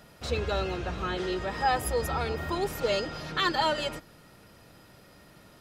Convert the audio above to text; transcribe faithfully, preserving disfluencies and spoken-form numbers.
Going on behind me, rehearsals are in full swing, and earlier